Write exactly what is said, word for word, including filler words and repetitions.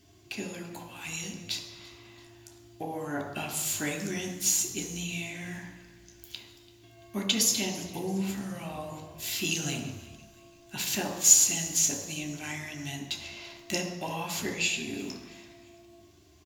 killer quiet, or a fragrance in the air, or just an overall feeling, a felt sense of the environment that offers you